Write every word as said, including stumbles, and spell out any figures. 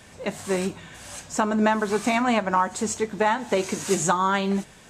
If the, some of the members of the family have an artistic bent, they could design